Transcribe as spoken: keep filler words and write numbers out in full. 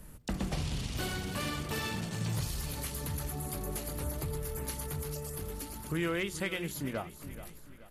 브이오에이 세계뉴스입니다.